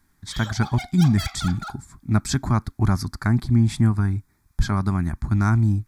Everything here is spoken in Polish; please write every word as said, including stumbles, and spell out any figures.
także od innych czynników, na przykład urazu tkanki mięśniowej, przeładowania płynami,